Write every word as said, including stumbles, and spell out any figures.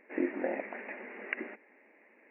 Who's next?